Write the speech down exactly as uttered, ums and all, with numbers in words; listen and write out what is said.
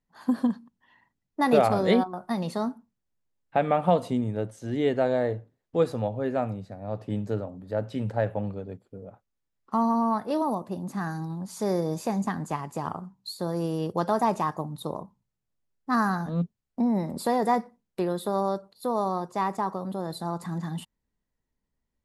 那你除对啊，诶，了，嗯，你说，还蛮好奇你的职业大概为什么会让你想要听这种比较静态风格的歌啊？哦，因为我平常是线上家教，所以我都在家工作。那，嗯，嗯，所以我在比如说做家教工作的时候，常常